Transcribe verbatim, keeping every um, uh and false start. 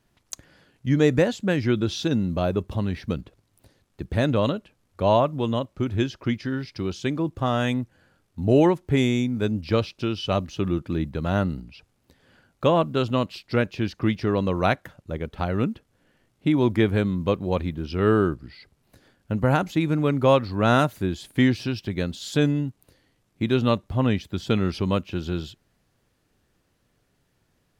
You may best measure the sin by the punishment. Depend on it, God will not put his creatures to a single pang more of pain than justice absolutely demands. God does not stretch his creature on the rack like a tyrant. He will give him but what he deserves. And perhaps even when God's wrath is fiercest against sin, he does not punish the sinner so much as his